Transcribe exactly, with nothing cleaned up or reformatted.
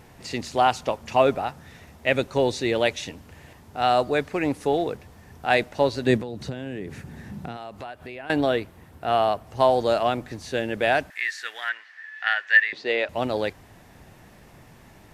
Since last October, ever calls the election. Uh, we're putting forward a positive alternative, uh, but the only uh, poll that I'm concerned about is the one uh, that is there on election.